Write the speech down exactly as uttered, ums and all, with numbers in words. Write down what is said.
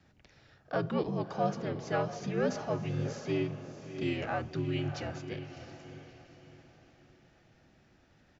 A group who calls themselves Serious Hobbies say they are doing just that.